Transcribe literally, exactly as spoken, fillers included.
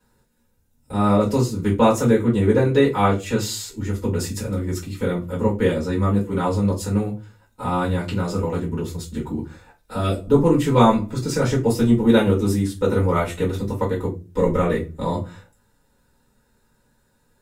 Letos vypláceli rekordní dividendy a ČEZ už je v top desítce energetických firm v Evropě. Zajímá mě tvůj názor na cenu a nějaký názor ohledně budoucnosti. Děkuju. Doporučuji vám, pusťte si naše poslední povídání o trzích s Petrem Horáčkem, aby jsme to fakt jako probrali. No.